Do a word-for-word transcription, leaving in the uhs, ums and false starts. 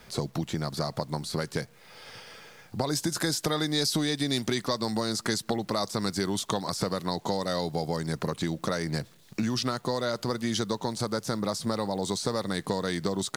Putina v západnom svete. Balistické strely nie sú jediným príkladom vojenskej spolupráce medzi Ruskom a Severnou Kóreou vo vojne proti Ukrajine. Južná Kórea tvrdí, že do konca decembra smerovalo zo Severnej Kórey do Ruska